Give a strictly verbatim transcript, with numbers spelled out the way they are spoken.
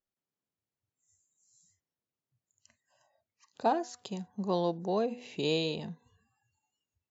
сказки голубой феи